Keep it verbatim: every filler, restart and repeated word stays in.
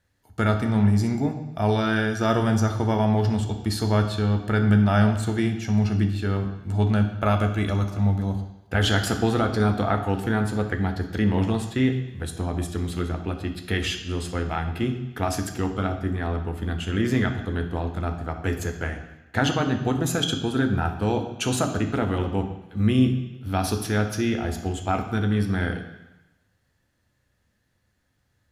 operatívnom leasingu, ale zároveň zachováva možnosť odpisovať predmet nájomcovi, čo môže byť vhodné práve pri elektromobiloch. Takže ak sa pozeráte na to, ako odfinancovať, tak máte tri možnosti, bez toho, aby ste museli zaplatiť cash zo svojej banky, klasický operatívny alebo finančný leasing a potom je tu alternatíva pé cé pé. Každopádne poďme sa ešte pozrieť na to, čo sa pripravuje, lebo my v asociácii aj spolu s partnermi sme